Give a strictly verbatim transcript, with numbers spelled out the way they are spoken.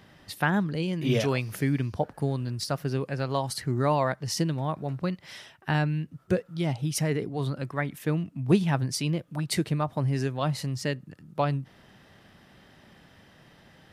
his family and yeah. enjoying food and popcorn and stuff as a as a last hurrah at the cinema at one point. Um, but yeah, he said it wasn't a great film. We haven't seen it. We took him up on his advice and said by